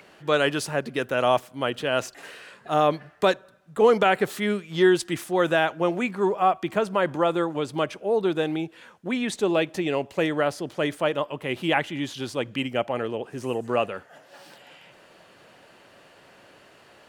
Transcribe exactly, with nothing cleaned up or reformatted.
but I just had to get that off my chest. Um, but going back a few years before that, when we grew up, because my brother was much older than me, we used to like to, you know, play wrestle, play fight. Okay, he actually used to just like beating up on her little, his little brother.